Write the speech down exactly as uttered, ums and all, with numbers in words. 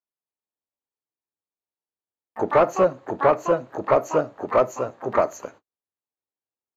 Купаться, купаться, купаться, купаться, купаться.